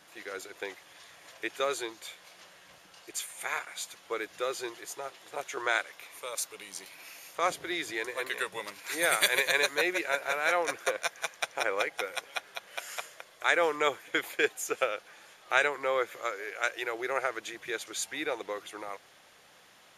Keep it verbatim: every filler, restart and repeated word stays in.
you guys, I think. It doesn't, it's fast, but it doesn't, it's not, it's not dramatic. Fast but easy. Fast but easy. And, like and, a good woman. Yeah, and, and it may be, and I don't, I like that. I don't know if it's, uh, I don't know if, uh, I, you know, we don't have a G P S with speed on the boat because we're not